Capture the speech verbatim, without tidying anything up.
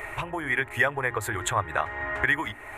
황보유이를 귀양 보낼 것을 요청합니다. 그리고 이